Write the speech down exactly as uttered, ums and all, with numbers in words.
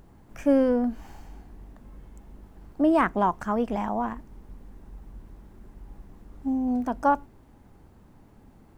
คือไม่อยากหลอกเขาอีกแล้วอะแต่ก็